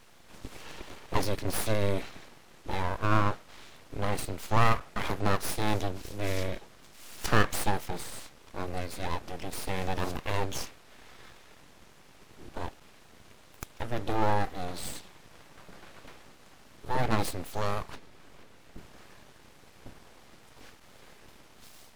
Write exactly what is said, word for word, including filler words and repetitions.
As you can see, they are nice and flat. I have not sanded the top surface on these yet. They're just sanded on the edge. But every door is very nice and flat.